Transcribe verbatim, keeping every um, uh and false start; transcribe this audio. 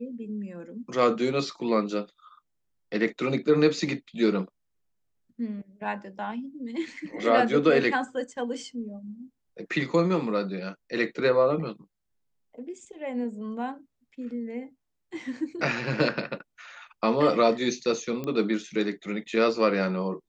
Bilmiyorum. Radyoyu nasıl kullanacaksın? Elektroniklerin hepsi gitti diyorum. Hmm, radyo dahil mi? Radyo Radyo da elek frekansla çalışmıyor mu? E, pil koymuyor mu radyoya? Elektriğe bağlamıyor mu? E, bir süre en azından pilli. Ama radyo istasyonunda da bir sürü elektronik cihaz var yani. O